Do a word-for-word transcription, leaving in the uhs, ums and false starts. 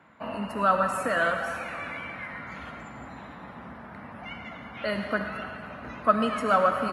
into ourselves and commit to our future.